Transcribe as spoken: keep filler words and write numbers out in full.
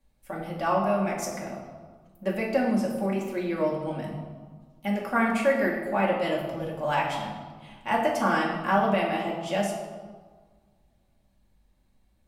From Hidalgo, Mexico. The victim was a forty-three-year-old woman, and the crime triggered quite a bit of political action. At the time, Alabama had just